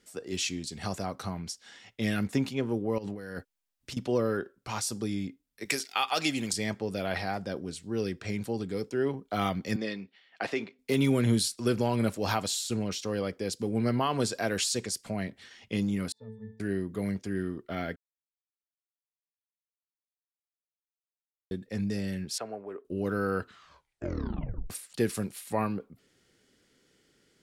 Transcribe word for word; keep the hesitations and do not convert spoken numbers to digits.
issues and health outcomes. And I'm thinking of a world where people are possibly, because I'll give you an example that I had that was really painful to go through. Um, and then I think anyone who's lived long enough will have a similar story like this. But when my mom was at her sickest point and, you know, suffering through going through, uh, and then someone would order different farm